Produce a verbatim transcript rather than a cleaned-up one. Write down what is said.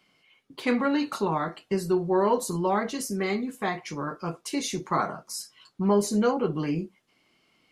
Kimberly-Clark is the world's largest manufacturer of tissue products, most notably